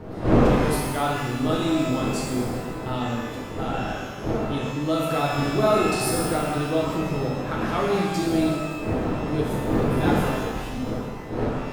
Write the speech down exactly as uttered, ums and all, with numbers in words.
God with money, you want to um, uh, you know, love God really well, you want to serve God really well. How, how are you doing with that?